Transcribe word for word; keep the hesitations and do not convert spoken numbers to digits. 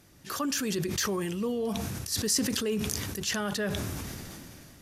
Contrary to Victorian law, specifically the Charter